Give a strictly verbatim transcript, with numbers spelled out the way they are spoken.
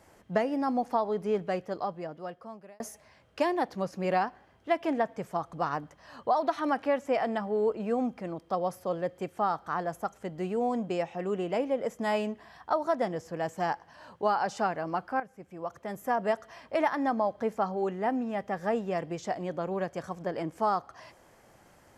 بين مفاوضي البيت الأبيض والكونغرس كانت مثمرة لكن لا اتفاق بعد. وأوضح ماكارثي أنه يمكن التوصل لاتفاق على سقف الديون بحلول ليل الاثنين أو غدا الثلاثاء. وأشار ماكارثي في وقت سابق إلى أن موقفه لم يتغير بشأن ضرورة خفض الإنفاق